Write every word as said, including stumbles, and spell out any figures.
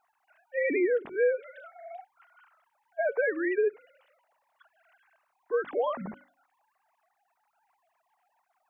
Any of this? As I read it. Verse one.